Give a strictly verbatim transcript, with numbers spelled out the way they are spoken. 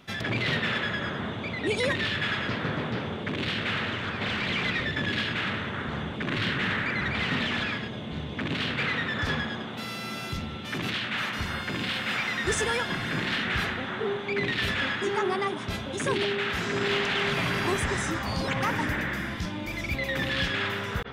右よ。後ろよ。時間がないわ。急いで。もう少し頑張る。